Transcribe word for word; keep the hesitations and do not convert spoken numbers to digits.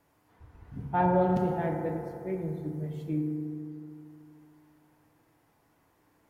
I've already had that experience with my sheep.